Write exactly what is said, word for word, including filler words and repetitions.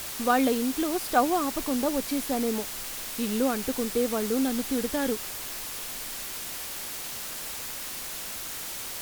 వాళ్ళ ఇంట్లో స్టవ్ ఆపకుండా వచ్చేసానేమో. ఇల్లు అంటుకుంటే వాళ్ళు నన్ను తిడతారు.